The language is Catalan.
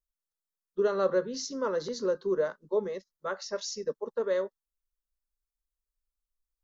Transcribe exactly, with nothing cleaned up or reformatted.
Durant la brevíssima legislatura, Gómez va exercir de portaveu